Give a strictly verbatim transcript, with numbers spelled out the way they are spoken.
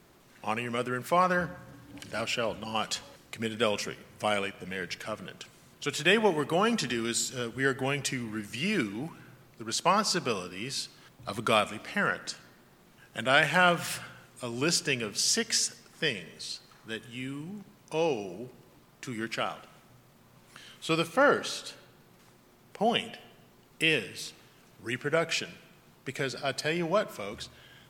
Honor your mother and father. Thou shalt not commit adultery, violate the marriage covenant. So today what we're going to do is uh, we are going to review the responsibilities of a godly parent. And I have a listing of six things that you owe to your child. So the first point is reproduction. Because I tell you what, folks,